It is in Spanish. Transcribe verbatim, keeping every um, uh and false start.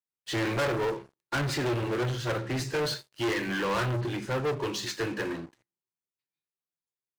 Sin embargo, han sido numerosos artistas quien lo han utilizado consistentemente.